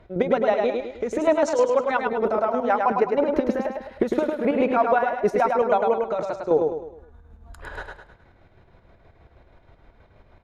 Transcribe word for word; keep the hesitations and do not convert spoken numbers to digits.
भी बन जाएगी। इसलिए मैं शॉर्टकट में आपको बताता हूं, यहां पर जितने भी थीम्स है इसमें फ्री लिखा हुआ है, इसे आप लोग डाउनलोड कर सकते हो।